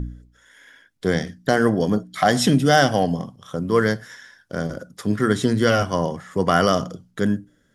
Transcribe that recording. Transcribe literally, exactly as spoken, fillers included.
对，但是我们谈兴趣爱好嘛，很多人呃从事的兴趣爱好，说白了跟